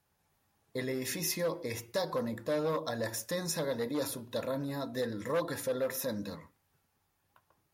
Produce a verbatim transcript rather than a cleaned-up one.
El edificio está conectado a la extensa galería subterránea del Rockefeller Center.